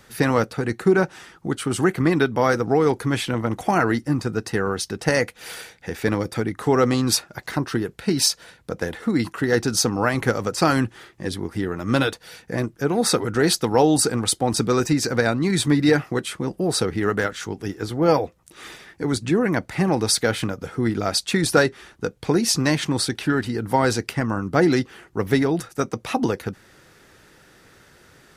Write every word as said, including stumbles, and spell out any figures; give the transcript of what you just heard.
Whenua Todekura, which was recommended by the Royal Commission of Inquiry into the terrorist attack. He Whenua Todekura means a country at peace, but that hui created some rancour of its own, as we'll hear in a minute. And it also addressed the roles and responsibilities of our news media, which we'll also hear about shortly as well. It was during a panel discussion at the hui last Tuesday that Police National Security Advisor Cameron Bailey revealed that the public had